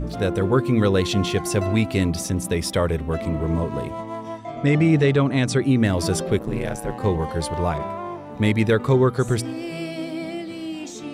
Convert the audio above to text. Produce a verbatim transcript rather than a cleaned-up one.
that their working relationships have weakened since they started working remotely. Maybe they don't answer emails as quickly as their coworkers would like. Maybe their coworker perceives